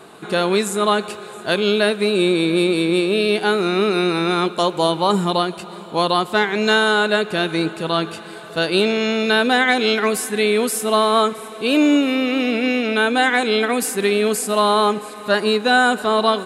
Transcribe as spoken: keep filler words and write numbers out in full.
وزرك الذي أنقض ظهرك ورفعنا لك ذكرك فإن مع العسر يسرا إن مع العسر يسرا فإذا فرغت